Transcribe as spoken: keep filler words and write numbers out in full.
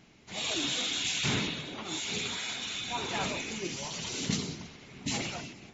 放假都不理我。